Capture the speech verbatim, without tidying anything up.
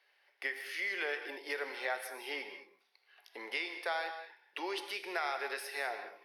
Gefühle in ihrem Herzen hegen. Im Gegenteil, durch die Gnade des Herrn